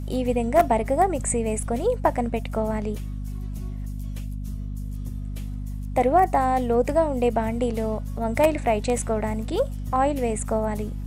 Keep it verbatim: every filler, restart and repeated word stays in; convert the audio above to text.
ఈ విధంగా బరకగా మిక్సీ వేసుకొని పక్కన పెట్టుకోవాలి. తరువాత లోతుగా ఉండే బాండీలో వంకాయలు ఫ్రై చేసుకోవడానికి ఆయిల్ వేసుకోవాలి.